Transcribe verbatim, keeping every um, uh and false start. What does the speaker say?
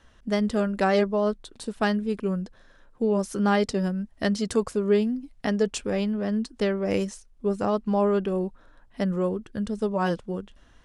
Then turned Geirbald to find Wiglund, who was nigh to him, and he took the ring, and the twain went their ways without more ado, and rode into the wildwood.